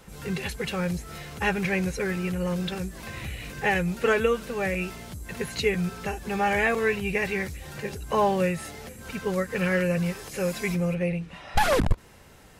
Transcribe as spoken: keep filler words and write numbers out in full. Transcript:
in desperate times. I haven't trained this early in a long time. Um, but I love the way at this gym that no matter how early you get here, there's always people working harder than you, so it's really motivating.